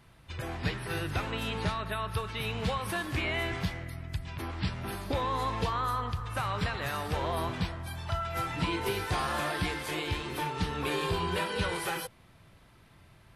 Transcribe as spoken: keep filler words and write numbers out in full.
每次当你悄悄走进我身边，火光照亮了我，你的大眼睛明亮又闪。